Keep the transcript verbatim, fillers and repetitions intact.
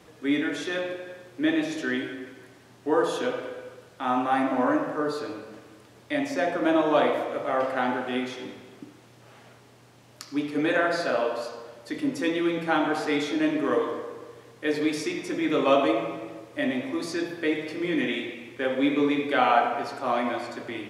leadership, ministry, worship, online or in person, and sacramental life of our congregation. We commit ourselves to continuing conversation and growth as we seek to be the loving and inclusive faith community that we believe God is calling us to be.